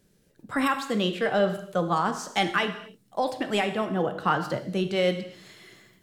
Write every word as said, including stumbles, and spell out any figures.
perhaps the nature of the loss. And I ultimately, I don't know what caused it. They did